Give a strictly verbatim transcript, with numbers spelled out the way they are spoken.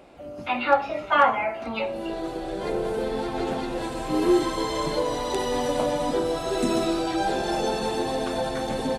and helped his father plant seeds.